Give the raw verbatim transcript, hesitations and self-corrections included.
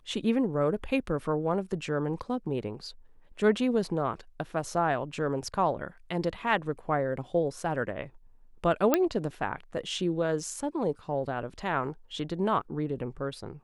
She even wrote a paper for one of the German club meetings. Georgie was not a facile German scholar, and it had required a whole Saturday. But owing to the fact that she was suddenly called out of town, she did not read it in person.